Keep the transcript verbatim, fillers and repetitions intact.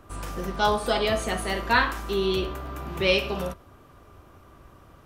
Entonces cada usuario se acerca y ve cómo